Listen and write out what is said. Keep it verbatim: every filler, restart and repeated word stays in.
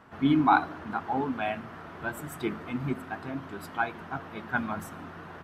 Meanwhile, the old man persisted in his attempt to strike up a conversation.